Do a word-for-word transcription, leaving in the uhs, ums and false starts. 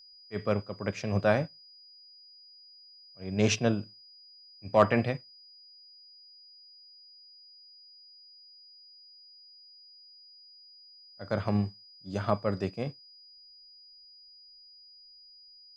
Paper का production होता है और ये नेशनल इम्पॉर्टेंट है। अगर हम यहाँ पर देखें